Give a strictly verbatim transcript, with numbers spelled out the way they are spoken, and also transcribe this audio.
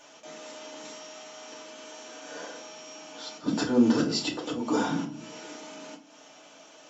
сто трендов из ТикТока.